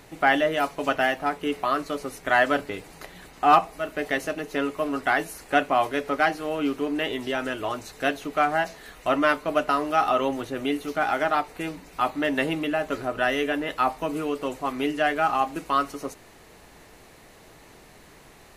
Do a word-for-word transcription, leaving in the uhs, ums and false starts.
पहले ही आपको बताया था कि पाँच सौ सब्सक्राइबर पे आप पे कैसे अपने चैनल को मोनेटाइज कर पाओगे। तो गाइस वो यूट्यूब ने इंडिया में लॉन्च कर चुका है और मैं आपको बताऊंगा, और वो मुझे मिल चुका है। अगर आपके आप में नहीं मिला तो घबराइएगा नहीं, आपको भी वो तोहफा मिल जाएगा। आप भी पाँच सौ